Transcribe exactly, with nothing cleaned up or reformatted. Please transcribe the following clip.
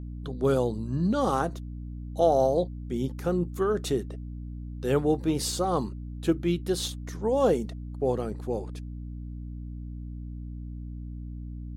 will not all be converted. There will be some to be destroyed, quote unquote.